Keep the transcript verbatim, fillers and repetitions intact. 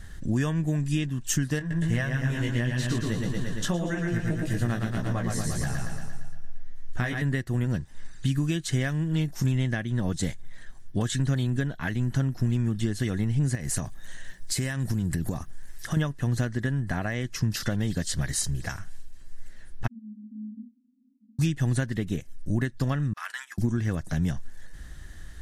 오염 공기에 노출된 대양양에 대한 치료제 처우를 대폭 개선하겠다고 말했습니다. 바이든 대통령은 미국의 재앙의 군인의 날인 어제 워싱턴 인근 알링턴 국립묘지에서 열린 행사에서 재앙 군인들과 현역 병사들은 나라에 준출하며 이같이 말했습니다. 미국이 병사들에게 오랫동안 많은 요구를 해왔다며